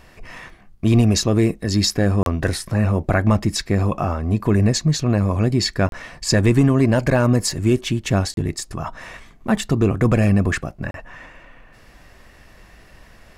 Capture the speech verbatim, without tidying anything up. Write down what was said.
Jinými slovy, z jistého drsného, pragmatického a nikoli nesmyslného hlediska se vyvinuli nad rámec větší části lidstva, ať to bylo dobré nebo špatné.